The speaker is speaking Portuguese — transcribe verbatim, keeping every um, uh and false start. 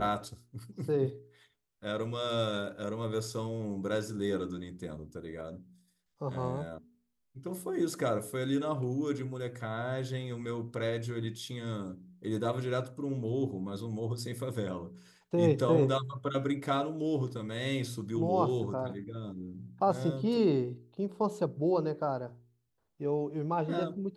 Exato. Sei. Era uma, era uma versão brasileira do Nintendo, tá ligado? Aham. Então foi isso, cara. Foi ali na rua de molecagem. O meu prédio, ele tinha. Ele dava direto para um morro, mas um morro sem favela. Sei, Então sei. dava para brincar no morro também, subir o Nossa, morro, tá cara. ligado? Fala assim, É, tu- que, que infância boa, né, cara? Eu, eu imagino deve ser é. muito